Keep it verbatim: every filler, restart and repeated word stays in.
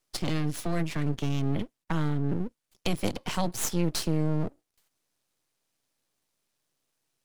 to for drinking, um, if it helps you to